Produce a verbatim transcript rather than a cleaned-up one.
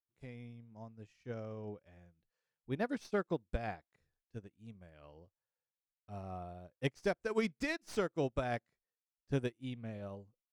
came on the show, and we never circled back to the email, uh, except that we did circle back to the email